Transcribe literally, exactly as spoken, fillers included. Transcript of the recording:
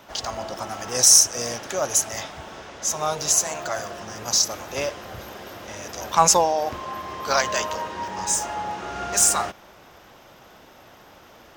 北本要です。えー、今日はですね、その実践会を行いましたので、えー、と感想を伺いたいと思います。S さん